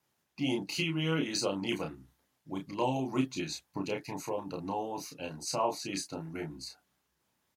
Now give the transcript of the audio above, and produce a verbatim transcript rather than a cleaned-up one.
The interior is uneven, with low ridges projecting from the north and southeastern rims.